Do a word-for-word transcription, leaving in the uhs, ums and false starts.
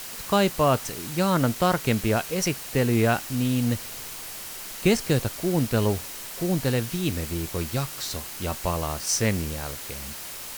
kaipaat Jaanan tarkempia esittelyjä, niin keskeytä kuuntelu, kuuntele viime viikon jakso ja palaa sen jälkeen.